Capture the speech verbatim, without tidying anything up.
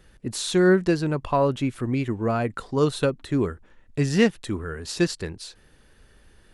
It served as an apology for me to ride close up to her, as if to her assistance.